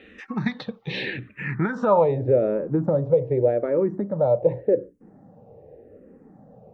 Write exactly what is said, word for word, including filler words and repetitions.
this always uh, this always makes me laugh. I always think about